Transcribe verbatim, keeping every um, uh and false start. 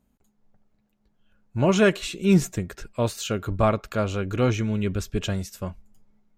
"Może jakiś instynkt ostrzegł Bartka, że grozi mu niebezpieczeństwo."